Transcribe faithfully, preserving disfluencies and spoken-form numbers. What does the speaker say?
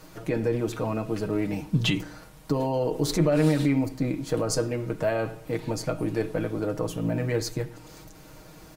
के अंदर ही उसका होना कोई ज़रूरी नहीं जी। तो उसके बारे में अभी मुफ्ती शहबाज साहब ने भी बताया, एक मसला कुछ देर पहले गुजरा था, उसमें मैंने भी अर्ज़ किया